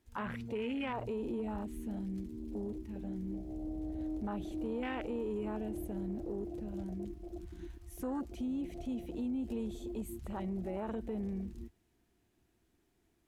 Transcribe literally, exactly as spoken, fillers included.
Achteia e Iasan Utaran, Machdea e Erasan Utaran. So tief, tief inniglich ist sein Werden.